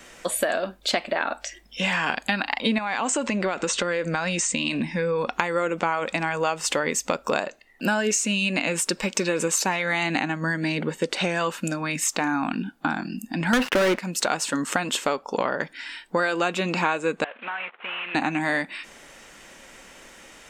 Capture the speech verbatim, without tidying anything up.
So check it out. Yeah. And, you know, I also think about the story of Melusine, who I wrote about in our Love Stories booklet. Melusine is depicted as a siren and a mermaid with a tail from the waist down. Um, and her story comes to us from French folklore, where a legend has it that Melusine and her